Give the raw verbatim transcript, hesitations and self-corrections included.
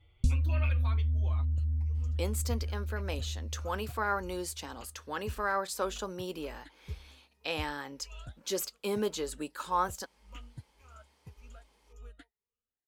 Instant information, twenty-four hour news channels, twenty-four hour social media, and just images we constantly